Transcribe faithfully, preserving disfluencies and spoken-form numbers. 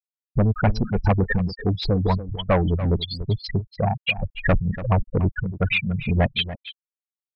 Democratic Republicans also won control of legislative, judicial, government, health, congressional election.